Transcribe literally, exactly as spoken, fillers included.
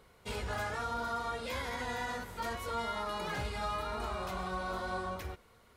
برای فتح